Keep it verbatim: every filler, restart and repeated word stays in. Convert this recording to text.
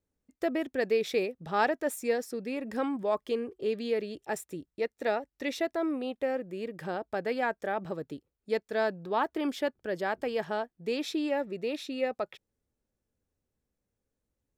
जित्तबिर् प्रदेशे भारतस्य सुदीर्घं वाक in aviary अस्ति यत्र त्रिशतं मीटर् दीर्घ पदयात्रा भवति, यत्र द्वात्रिंशत् प्रजातयः देशीय विदेशीय पक्षिणः सन्ति।